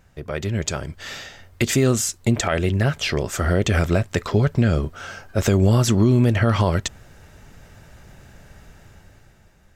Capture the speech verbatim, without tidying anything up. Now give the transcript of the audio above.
By dinner time, it feels entirely natural for her to have let the court know that there was room in her heart